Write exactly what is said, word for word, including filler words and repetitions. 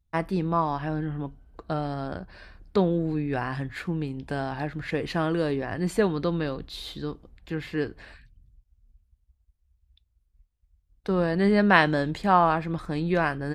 八地貌，还有那种什么呃动物园很出名的，还有什么水上乐园，那些我们都没有去，都就是对那些买门票啊，什么很远的